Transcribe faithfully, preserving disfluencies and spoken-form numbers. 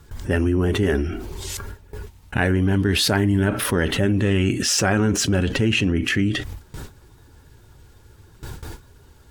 Then we went in. I remember signing up for a ten-day silence meditation retreat.